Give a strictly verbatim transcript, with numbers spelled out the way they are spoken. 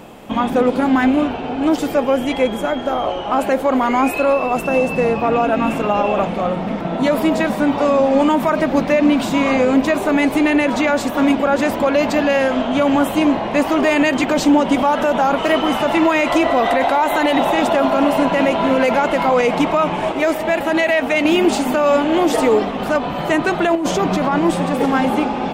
Să lucrăm mai mult, nu știu să vă zic exact, dar asta e forma noastră, asta este valoarea noastră la ora actuală. Eu, sincer, sunt un om foarte puternic și încerc să mențin energia și să-mi încurajez colegele. Eu mă simt destul de energică și motivată, dar trebuie să fim o echipă. Cred că asta ne lipsește, încă nu suntem legate ca o echipă. Eu sper să ne revenim și să, nu știu, să se întâmple un șoc, ceva, nu știu ce să mai zic.